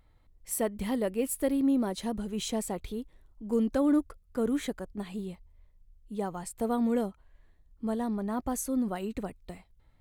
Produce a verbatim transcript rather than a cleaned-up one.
सध्या लगेच तरी मी माझ्या भविष्यासाठी गुंतवणूक करू शकत नाहीये या वास्तवामुळं मला मनापासून वाईट वाटतंय.